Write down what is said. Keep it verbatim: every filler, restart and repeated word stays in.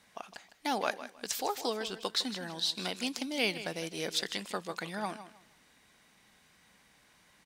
Now what? With four floors with books and journals, you might be intimidated by the idea of searching for a book on your own.